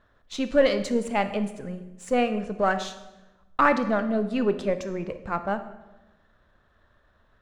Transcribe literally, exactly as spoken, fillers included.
She put it into his hand instantly, saying with a blush, "I did not know you would care to read it, papa."